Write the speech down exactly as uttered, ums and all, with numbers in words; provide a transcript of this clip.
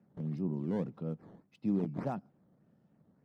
în jurul lor, că știu exact